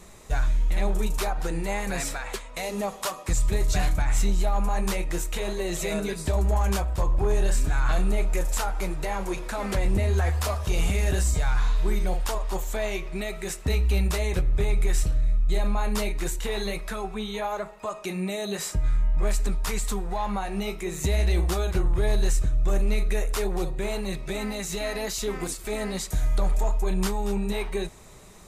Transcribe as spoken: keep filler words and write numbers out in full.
Yeah. And we got bananas and a fucking splitcha. See all my niggas killers and you don't wanna fuck with us. A nigga talking down, we coming in like fucking hitters. We don't fuck with fake niggas thinking they the biggest. Yeah, my niggas killing cause we are the fucking illest. Rest in peace to all my niggas, yeah, they were the realest. But nigga, it was business, business, yeah, that shit was finished. Don't fuck with new niggas.